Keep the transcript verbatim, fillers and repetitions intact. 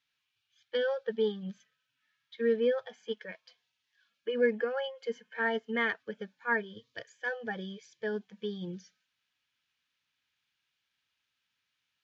Spill the beans. To reveal a secret. We were going to surprise Matt with a party, but somebody spilled the beans.